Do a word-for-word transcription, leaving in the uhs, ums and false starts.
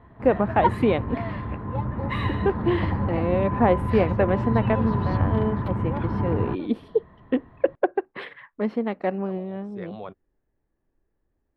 เกิดมาขายเสียงเออขายเสียงแต่ไม่ใช่นักการเมืองนะเออขายเสียงเฉยๆไม่ใช่นักการเมืองเสียงหมด